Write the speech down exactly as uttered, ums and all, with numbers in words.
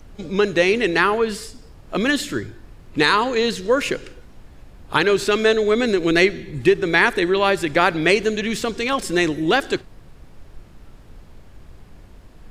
mundane, and now is a ministry. Now is worship. I know some men and women that when they did the math, they realized that God made them to do something else, and they left a